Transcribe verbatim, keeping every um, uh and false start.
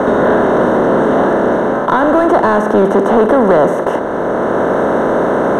I'm going to ask you to take a risk